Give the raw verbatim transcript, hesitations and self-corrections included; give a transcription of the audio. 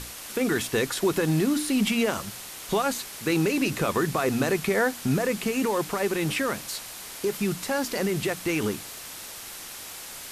Fingersticks with a new C G M. Plus, they may be covered by Medicare, Medicaid, or private insurance if you test and inject daily.